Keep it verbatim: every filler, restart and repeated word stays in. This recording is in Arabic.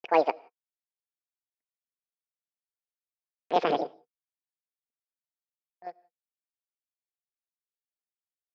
كويسة غير سهلة كده.